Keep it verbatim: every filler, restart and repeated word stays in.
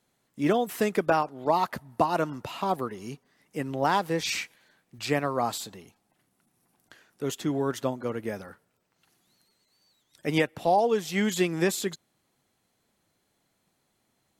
You don't think about rock bottom poverty in lavish generosity. Those two words don't go together. And yet Paul is using this